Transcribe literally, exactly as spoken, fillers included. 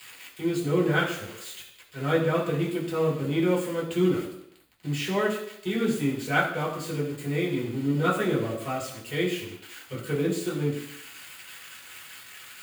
He was no naturalist, and I doubt that he could tell a bonito from a tuna. In short, he was the exact opposite of the Canadian who knew nothing about classification, but could instantly